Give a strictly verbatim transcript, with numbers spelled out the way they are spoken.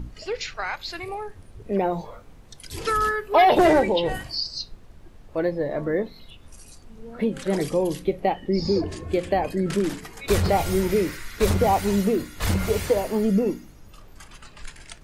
Is there traps anymore? No. Third legendary chest. What is it, a Bruce? Hey, Jenna, go get that reboot. Get that reboot. Get that reboot. Get that reboot. Get that reboot.